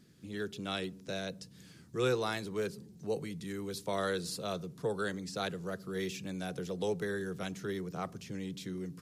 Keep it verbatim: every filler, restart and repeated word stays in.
here tonight that really aligns with what we do as far as uh, the programming side of recreation, in that there's a low barrier of entry with opportunity to improve